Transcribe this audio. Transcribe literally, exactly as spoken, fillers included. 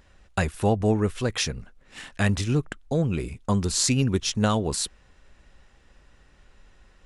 I forbore reflection, and looked only on the scene which now was